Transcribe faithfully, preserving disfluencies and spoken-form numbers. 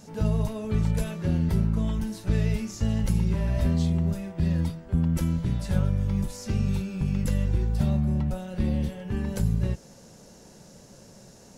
He's got that look on his face and he asks you where you've been. You tell him who you've seen and you talk about anything.